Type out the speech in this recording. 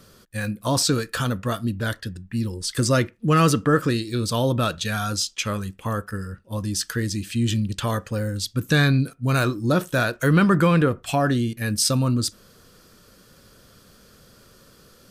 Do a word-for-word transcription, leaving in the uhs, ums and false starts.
And also it kind of brought me back to the Beatles. Cause like when I was at Berklee, it was all about jazz, Charlie Parker, all these crazy fusion guitar players. But then when I left that, I remember going to a party and someone was